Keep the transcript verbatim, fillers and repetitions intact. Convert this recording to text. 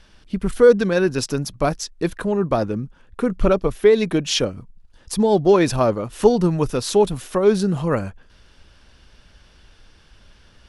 He preferred them at a distance, but, if cornered by them, could put up a fairly good show. Small boys, however, filled him with a sort of frozen horror.